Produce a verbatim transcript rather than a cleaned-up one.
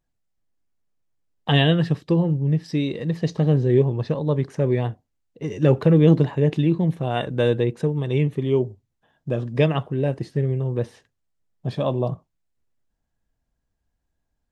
يعني انا شفتهم ونفسي نفسي اشتغل زيهم، ما شاء الله بيكسبوا يعني. لو كانوا بياخدوا الحاجات ليهم فده ده يكسبوا ملايين في اليوم. ده الجامعة كلها بتشتري منهم بس. ما شاء الله.